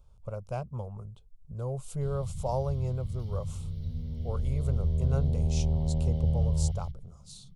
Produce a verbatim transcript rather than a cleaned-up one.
but at that moment, no fear of falling in of the roof or even of inundation was capable of stopping us.